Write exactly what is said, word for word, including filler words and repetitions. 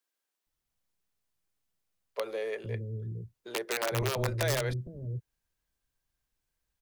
Pues le le le pegaré una vuelta y a ver